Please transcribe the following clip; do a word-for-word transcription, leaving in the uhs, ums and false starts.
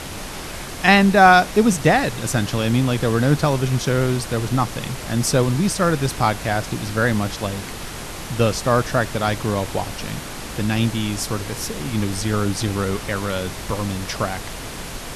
And uh, it was dead, essentially. I mean, like, there were no television shows. There was nothing. And so when we started this podcast, it was very much like the Star Trek that I grew up watching. The nineties sort of, you know, zero zero era Berman Trek.